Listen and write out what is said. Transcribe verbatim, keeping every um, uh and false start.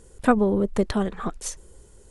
trouble with the toilet hots.